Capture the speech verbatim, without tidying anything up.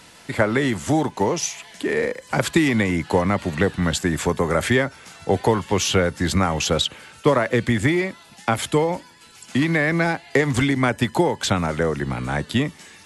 Είχα λέει Βούρκος και αυτή είναι η εικόνα που βλέπουμε στη φωτογραφία, ο κόλπος ε, της Νάουσας. Τώρα, επειδή αυτό είναι ένα εμβληματικό, ξαναλέω, λιμανάκι,